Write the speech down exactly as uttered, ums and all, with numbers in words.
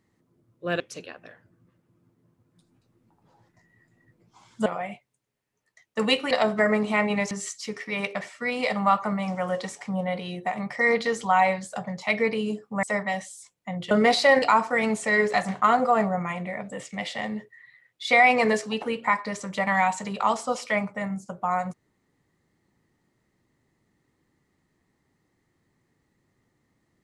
let it together. Joy. The Weekly of Birmingham uses to create a free and welcoming religious community that encourages lives of integrity, service, and joy. The mission offering serves as an ongoing reminder of this mission. Sharing in this weekly practice of generosity also strengthens the bonds.